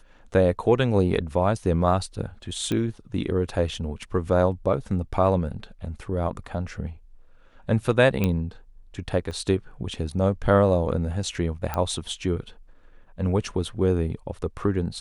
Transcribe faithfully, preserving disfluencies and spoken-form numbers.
They accordingly advised their master to soothe the irritation which prevailed both in the Parliament and throughout the country, and for that end to take a step which has no parallel in the history of the House of Stuart, and which was worthy of the prudence